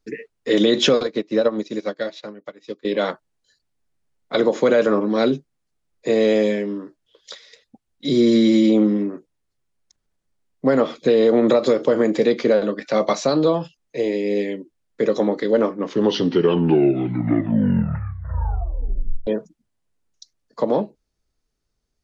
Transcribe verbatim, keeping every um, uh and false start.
El hecho de que tiraron misiles acá ya me pareció que era algo fuera de lo normal. Eh, y bueno, de un rato después me enteré que era lo que estaba pasando, eh, pero como que bueno, nos fuimos enterando. Eh, ¿Cómo?